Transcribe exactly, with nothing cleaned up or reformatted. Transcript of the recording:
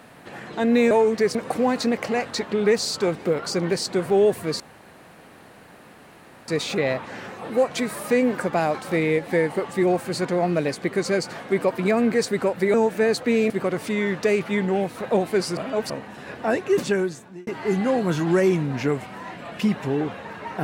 And Neild is quite an eclectic list of books and list of authors this year. What do you think about the, the the authors that are on the list? Because there's, we've got the youngest, we've got the there's been, we've got a few debut authors also. I think it shows the enormous range of people